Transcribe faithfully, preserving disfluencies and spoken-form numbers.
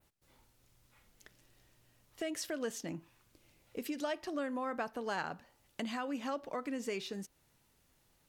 Thanks for listening. If you'd like to learn more about the lab and how we help organizations